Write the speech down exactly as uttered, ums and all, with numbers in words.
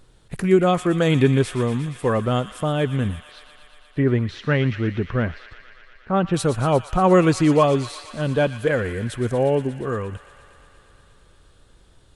Kryudov remained in this room for about five minutes, feeling strangely depressed, conscious of how powerless he was and at variance with all the world.